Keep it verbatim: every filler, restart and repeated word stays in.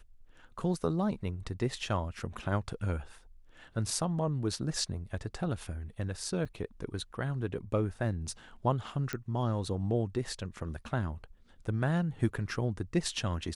caused the lightning to discharge from cloud to earth, and someone was listening at a telephone in a circuit that was grounded at both ends, one hundred miles or more distant from the cloud. The man who controlled the discharges